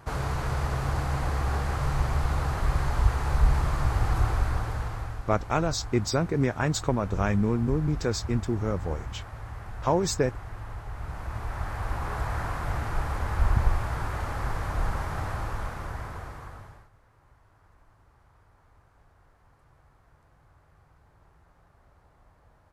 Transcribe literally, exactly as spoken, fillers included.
But alas, it sank a mere one point three zero zero meters into her voyage. How is that?